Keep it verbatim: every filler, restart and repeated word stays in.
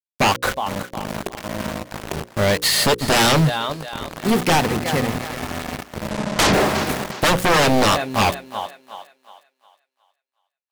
Fuck. Alright, sit down. You've got to be kidding. Hopefully I'm not.